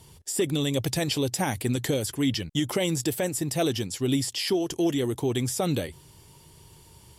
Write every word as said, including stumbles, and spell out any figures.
signaling a potential attack in the Kursk region. Ukraine's defense intelligence released short audio recordings Sunday,